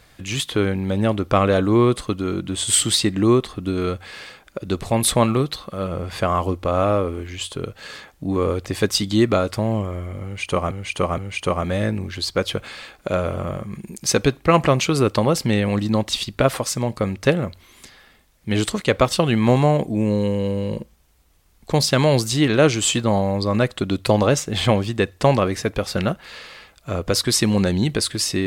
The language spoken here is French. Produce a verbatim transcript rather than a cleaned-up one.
Juste une manière de parler à l'autre, de, de se soucier de l'autre, de, de prendre soin de l'autre, euh, faire un repas, euh, juste euh, où euh, t'es fatigué, bah attends, euh, je te ram- je te ram- je te ramène, ou je sais pas, tu vois. Euh, ça peut être plein plein de choses, la tendresse, mais on l'identifie pas forcément comme telle. Mais je trouve qu'à partir du moment où on consciemment on se dit là je suis dans un acte de tendresse, j'ai envie d'être tendre avec cette personne-là, euh, parce que c'est mon ami, parce que c'est